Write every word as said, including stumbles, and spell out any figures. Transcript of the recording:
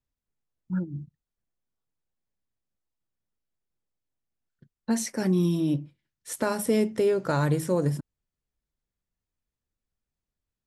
うん。確かに、スター性っていうかありそうです